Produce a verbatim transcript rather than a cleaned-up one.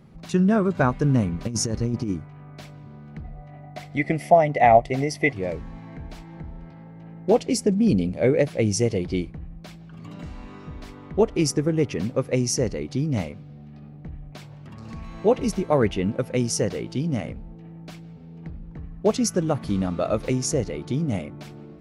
To know about the name A Z A D, you can find out in this video. What is the meaning of A Z A D? What is the religion of A Z A D name? What is the origin of A Z A D name? What is the lucky number of A Z A D name?